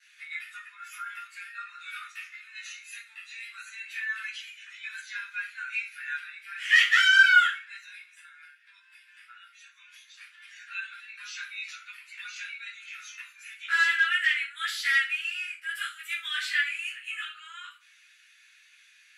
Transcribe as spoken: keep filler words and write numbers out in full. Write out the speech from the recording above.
برنامه داریم ما شبیه دو تا قوطی ما شبیه اینو گفت